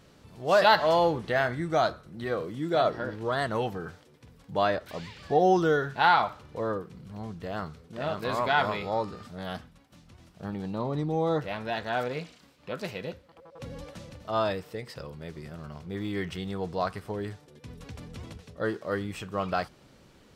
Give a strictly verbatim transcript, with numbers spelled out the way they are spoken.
What? Shut. Oh damn! You got yo. You got ran over by a boulder. Ow. Or oh damn. No, damn. There's oh, gravity. Oh, yeah. I don't even know anymore. Damn that gravity. Do you have to hit it? I think so. Maybe I don't know. Maybe your genie will block it for you. Or or you should run back.